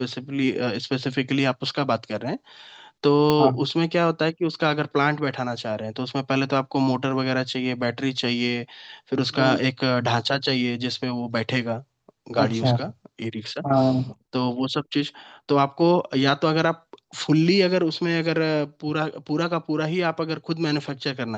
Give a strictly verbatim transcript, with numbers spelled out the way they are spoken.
Specifically specifically आप उसका बात कर रहे हैं, तो हाँ। उसमें क्या होता है कि उसका अगर प्लांट बैठाना चाह रहे हैं तो उसमें पहले तो आपको मोटर वगैरह चाहिए, बैटरी चाहिए, फिर उसका हम्म, एक ढांचा चाहिए जिसपे वो बैठेगा, गाड़ी अच्छा। उसका, ई रिक्शा। हाँ। तो वो सब चीज, तो आपको, या तो अगर आप फुल्ली, अगर उसमें अगर पूरा पूरा का पूरा ही आप अगर खुद मैन्युफैक्चर करना